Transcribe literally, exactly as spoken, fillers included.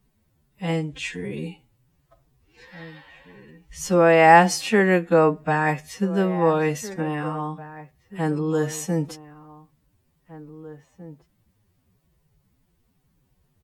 entry. So I asked her to go back to the voicemail and listen to and listen